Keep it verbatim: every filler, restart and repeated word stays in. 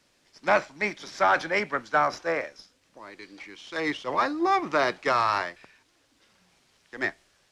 It's not for me, it's for Sergeant Abrams downstairs. Why didn't you say so? I love that guy. Come here.